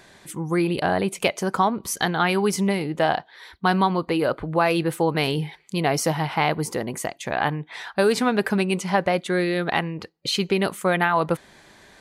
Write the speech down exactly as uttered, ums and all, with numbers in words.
really early to get to the comps. And I always knew that my mum would be up way before me, you know, so her hair was done, et cetera. And I always remember coming into her bedroom and she'd been up for an hour before.